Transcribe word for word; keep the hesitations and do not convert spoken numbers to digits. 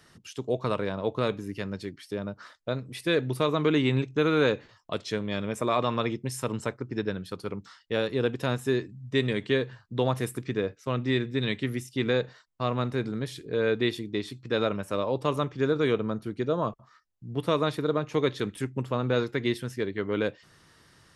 yapmıştık. O kadar yani. O kadar bizi kendine çekmişti yani. Ben işte bu tarzdan böyle yeniliklere de açığım yani. Mesela adamlara gitmiş sarımsaklı pide denemiş atıyorum. Ya, ya da bir tanesi deniyor ki domatesli pide. Sonra diğeri deniyor ki viskiyle fermente edilmiş e, değişik değişik pideler mesela. O tarzdan pideleri de gördüm ben Türkiye'de ama bu tarzdan şeylere ben çok açığım. Türk mutfağının birazcık da gelişmesi gerekiyor. Böyle